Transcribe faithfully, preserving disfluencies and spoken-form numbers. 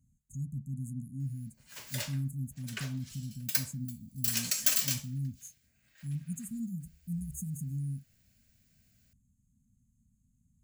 carpet beaters in the earhead was being influenced by the drama critic electrician um, Michael Lynch. Um, I just wondered, in that sense of your